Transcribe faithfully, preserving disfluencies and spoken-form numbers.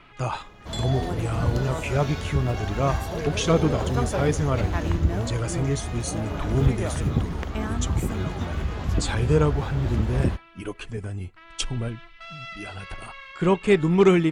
나 너무 오냐오냐 귀하게 키운 아들이라 혹시라도 나중에 사회생활할 때 문제가 생길 수도 있으니 도움이 될 수 있도록 적해달라고 말이야. 잘 되라고 한 일인데 이렇게 되다니 정말 미안하다. 그렇게 눈물을 흘리